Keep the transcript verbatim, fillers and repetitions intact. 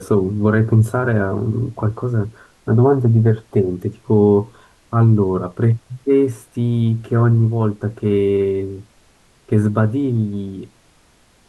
Adesso vorrei pensare a un- qualcosa, una domanda divertente, tipo, allora, preferiresti che ogni volta che, che sbadigli